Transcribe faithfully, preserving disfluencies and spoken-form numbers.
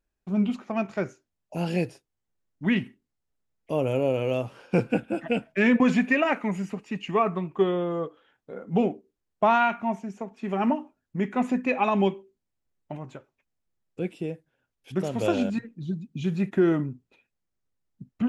quatre-vingt-douze quatre-vingt-treize. Arrête. Oui. Oh là là là là. Et moi, j'étais là quand c'est sorti, tu vois. Donc, euh, euh, bon, pas quand c'est sorti vraiment, mais quand c'était à la mode, on va dire. Ok. Donc, c'est Putain, pour ça que je bah. dis, je dis, je dis que